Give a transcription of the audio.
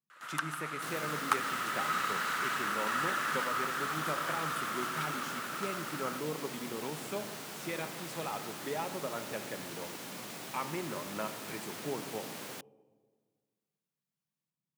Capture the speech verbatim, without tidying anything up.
Ci disse che si erano divertiti tanto e che il nonno, dopo aver bevuto a pranzo due calici pieni fino all'orlo di vino rosso, si era appisolato beato davanti al camino. A me nonna ha preso colpo.